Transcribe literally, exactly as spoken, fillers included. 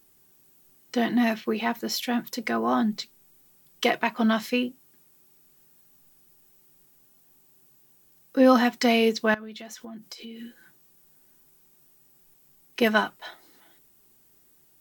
Don't know if we have the strength to go on, to get back on our feet. We all have days where we just want to give up.